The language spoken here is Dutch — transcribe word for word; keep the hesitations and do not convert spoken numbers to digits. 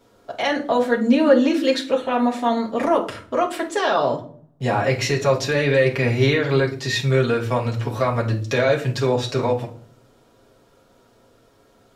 En over het nieuwe lievelingsprogramma van Rob. Rob, vertel. Ja, ik zit al twee weken heerlijk te smullen van het programma De Duiventros erop.